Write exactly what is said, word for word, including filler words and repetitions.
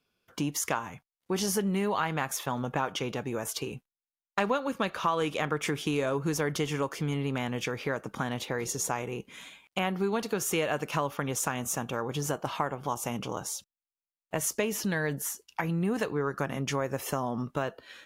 Deep Sky, which is a new IMAX film about J W S T. I went with my colleague Amber Trujillo, who's our digital community manager here at the Planetary Society, and we went to go see it at the California Science Center, which is at the heart of Los Angeles. As space nerds, I knew that we were going to enjoy the film, but